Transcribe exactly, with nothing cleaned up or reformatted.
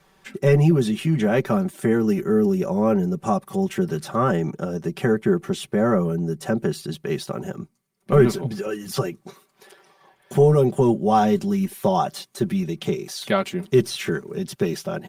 And he was a huge icon fairly early on in the pop culture of the time. Uh, the character of Prospero in The Tempest is based on him. Or it's, it's like, quote unquote, widely thought to be the case. Got you. It's true. It's based on